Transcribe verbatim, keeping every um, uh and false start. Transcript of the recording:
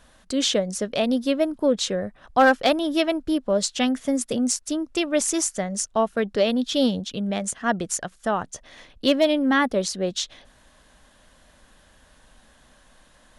institutions of any given culture or of any given people strengthens the instinctive resistance offered to any change in men's habits of thought, even in matters which,